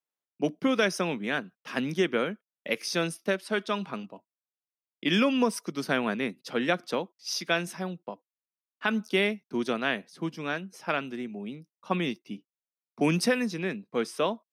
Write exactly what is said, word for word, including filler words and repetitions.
목표 달성을 위한 단계별 액션 스텝 설정 방법, 일론 머스크도 사용하는 전략적 시간 사용법, 함께 도전할 소중한 사람들이 모인 커뮤니티. 본 챌린지는 벌써